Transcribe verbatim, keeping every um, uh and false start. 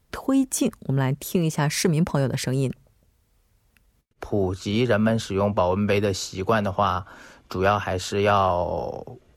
推进。我们来听一下市民朋友的声音。普及人们使用保温杯的习惯的话，主要还是要